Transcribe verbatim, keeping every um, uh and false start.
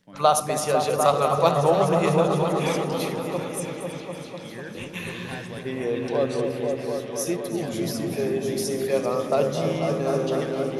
Kelas spesial satu apa? C'est tout, je sais faire un tagine.